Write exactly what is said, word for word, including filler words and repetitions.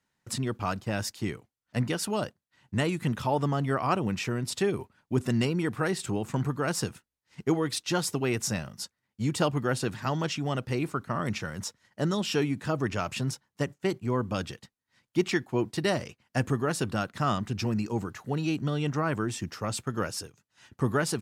It's in your podcast queue. And guess what? Now you can call them on your auto insurance too with the Name Your Price tool from Progressive. It works just the way it sounds. You tell Progressive how much you want to pay for car insurance, and they'll show you coverage options that fit your budget. Get your quote today at Progressive dot com to join the over twenty-eight million drivers who trust Progressive. Progressive